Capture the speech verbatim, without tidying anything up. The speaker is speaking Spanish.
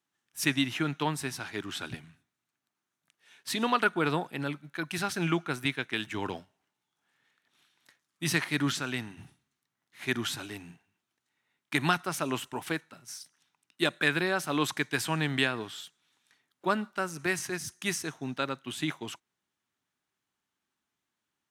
se dirigió entonces a Jerusalén. Si no mal recuerdo, en el, quizás en Lucas diga que él lloró. Dice: Jerusalén, Jerusalén, que matas a los profetas y apedreas a los que te son enviados. ¿Cuántas veces quise juntar a tus hijos